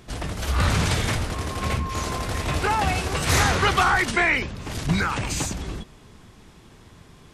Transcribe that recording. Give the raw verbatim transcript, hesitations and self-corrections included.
Throwing! Revive me! Nice!